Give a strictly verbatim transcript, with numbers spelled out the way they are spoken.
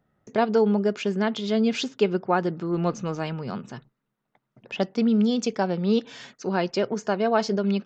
Z prawdą mogę przyznać, że nie wszystkie wykłady były mocno zajmujące. Przed tymi mniej ciekawymi, słuchajcie, ustawiała się do mnie